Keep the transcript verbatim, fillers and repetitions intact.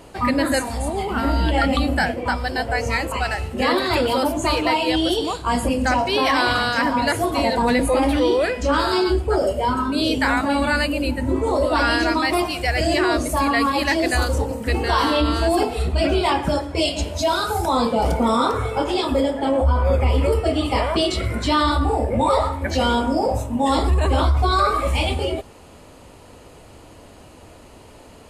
Kena serbu, uh, tadi tak tak pernah tangan sebab nak dia sosik lagi apa semua. Tapi uh, alhamdulillah still boleh control. Uh, ni tak ramai orang lagi ni, tertunggu uh, ramai sikit sekejap lagi. Ha, mesti lagi lah kena kena pergilah ke page jamu mall dot com. Okey, yang belum tahu apakah itu, pergi kat page jamu mall jamu mall dot com and pergi